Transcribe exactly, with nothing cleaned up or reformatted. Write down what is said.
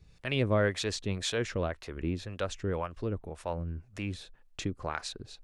Any of our existing social activities, industrial and political, fall in these two classes.